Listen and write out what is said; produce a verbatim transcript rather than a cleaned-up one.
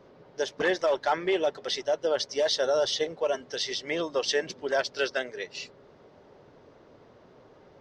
Després del canvi, la capacitat de bestiar serà de cent quaranta-sis mil dos-cents pollastres d'engreix.